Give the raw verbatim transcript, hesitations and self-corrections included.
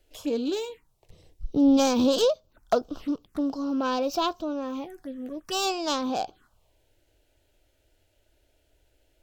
खेलने? नहीं, तुमको हमारे साथ होना है, तुमको खेलना है।